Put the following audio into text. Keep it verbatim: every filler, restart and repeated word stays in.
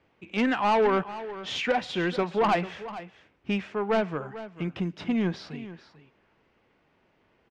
In our stressors of life, He forever and continuously